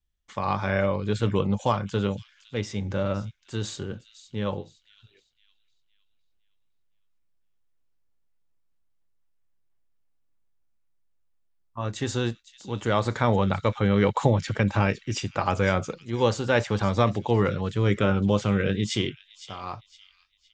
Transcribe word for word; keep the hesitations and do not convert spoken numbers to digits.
法，还有就是轮换这种类型的知识，你有啊，其实我主要是看我哪个朋友有空，我就跟他一起打这样子。如果是在球场上不够人，我就会跟陌生人一起打。